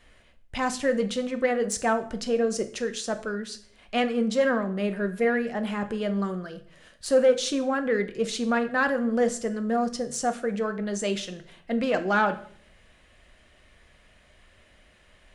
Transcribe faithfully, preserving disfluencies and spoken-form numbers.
passed her the gingerbread and scalloped potatoes at church suppers, and in general made her very unhappy and lonely, so that she wondered if she might not enlist in the militant suffrage organization and be allowed